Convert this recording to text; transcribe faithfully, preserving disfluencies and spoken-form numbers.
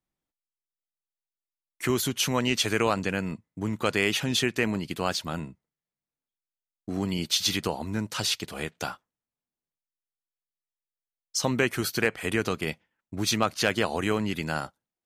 교수 충원이 제대로 안 되는 문과대의 현실 때문이기도 하지만 운이 지지리도 없는 탓이기도 했다. 선배 교수들의 배려 덕에 무지막지하게 어려운 일이나